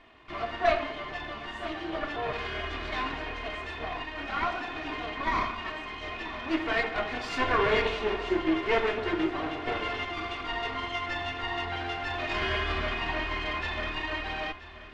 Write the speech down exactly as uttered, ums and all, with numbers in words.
Already, sinking in a board to challenge the Texas law. Regardless of the law has to change. We think a consideration should be given to the unborn.